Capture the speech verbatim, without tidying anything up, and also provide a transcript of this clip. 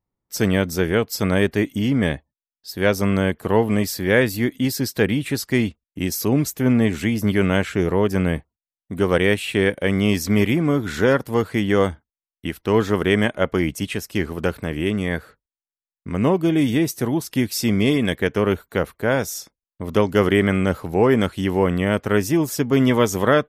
не отзовется на это имя, связанное кровной связью и с исторической, и с умственной жизнью нашей Родины, говорящее о неизмеримых жертвах ее и в то же время о поэтических вдохновениях. Много ли есть русских семей, на которых Кавказ в долговременных войнах его не отразился бы невозвратно